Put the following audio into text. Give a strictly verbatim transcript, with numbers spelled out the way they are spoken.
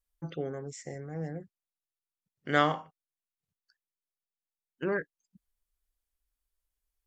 trentuno mi sembra, vero? No. Mm,